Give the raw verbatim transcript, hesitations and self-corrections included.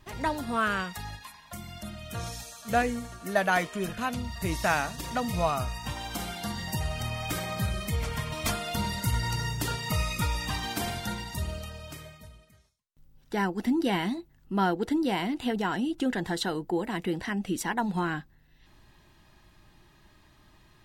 Đông Hòa. Đây là đài truyền thanh thị xã Đông Hòa. Chào quý thính giả, mời quý thính giả theo dõi chương trình thời sự của đài truyền thanh thị xã Đông Hòa.